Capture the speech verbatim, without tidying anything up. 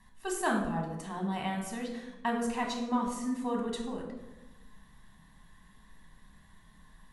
For some part of the time, I answered, I was catching moths in Fordwitch Wood.